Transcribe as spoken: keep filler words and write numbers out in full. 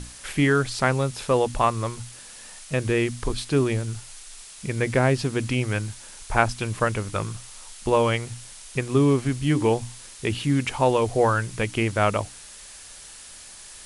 Fear, silence fell upon them, and a postilion, in the guise of a demon, passed in front of them, blowing, in lieu of a bugle, a huge hollow horn that gave out a